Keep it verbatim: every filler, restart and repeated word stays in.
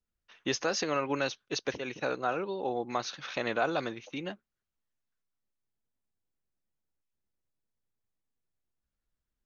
¿Y estás en alguna es- especializada en algo o más general, la medicina?